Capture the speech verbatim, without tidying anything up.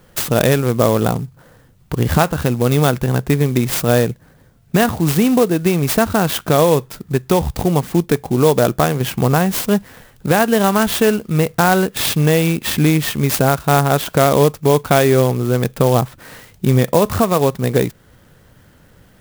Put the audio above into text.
בישראל ובעולם. פריחת החלבונים האלטרנטיביים בישראל. מאחוזים בודדים מסך ההשקעות בתוך תחום הפודטק כולו ב-אלפיים שמונה עשרה, ועד לרמה של מעל שני שליש מסך ההשקעות בו כיום. זה מטורף. עם מאות חברות מגייסות.